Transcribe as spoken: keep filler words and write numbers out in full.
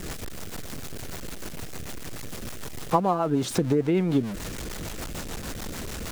Ama abi işte dediğim gibi